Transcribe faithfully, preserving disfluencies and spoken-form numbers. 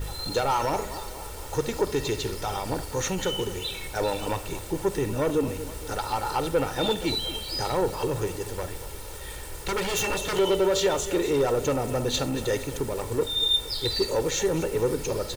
যারা আমার ক্ষতি করতে চেয়েছিল তারা আমার প্রশংসা করবে এবং আমাকে কুপথে নেওয়ার জন্য তারা আর আসবে না, এমনকি তারাও ভালো হয়ে যেতে পারে। তবে এই সমস্ত জগতবাসী, আজকের এই আলোচনা আপনাদের সামনে যাই কিছু বলা হলো, এতে অবশ্যই আমরা এভাবে চলা